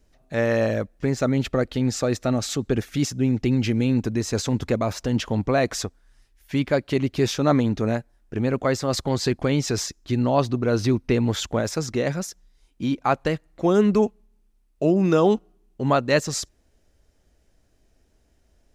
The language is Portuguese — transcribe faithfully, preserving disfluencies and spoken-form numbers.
é, principalmente para quem só está na superfície do entendimento desse assunto que é bastante complexo, fica aquele questionamento, né? Primeiro, quais são as consequências que nós do Brasil temos com essas guerras e até quando ou não uma dessas